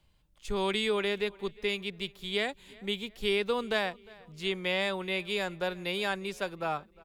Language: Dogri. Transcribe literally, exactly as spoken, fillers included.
छोड़ी ओड़े दे कुत्तें गी दिक्खियै मिगी खेद होंदा ऐ जे में उ'नें गी अंदर नेईं आह्‌न्नी सकदा।